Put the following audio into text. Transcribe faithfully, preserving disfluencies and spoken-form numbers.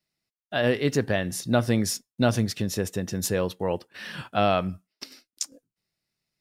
Uh, it depends. Nothing's nothing's consistent in sales world. Um,